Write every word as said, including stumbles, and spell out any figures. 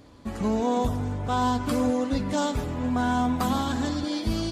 Ko pa tunay kang mamahalin.